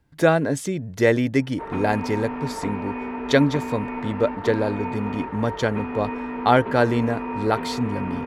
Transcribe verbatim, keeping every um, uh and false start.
ꯇꯥꯟ ꯑꯁꯤ ꯗꯦꯜꯂꯤꯗꯒꯤ ꯂꯥꯟꯆꯦꯜꯂꯛꯄꯁꯤꯡꯕꯨ ꯆꯪꯖꯐꯝ ꯄꯤꯕ ꯖꯂꯥꯂꯨꯗꯗꯤꯟꯒꯤ ꯃꯆꯥꯅꯨꯄꯥ ꯑꯔꯀꯥꯂꯤꯅ ꯂꯥꯛꯁꯤꯟꯂꯝꯃꯤ꯫